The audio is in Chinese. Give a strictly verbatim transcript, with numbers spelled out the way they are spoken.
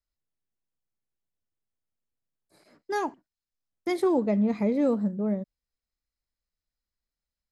那但是我感觉还是有很多人。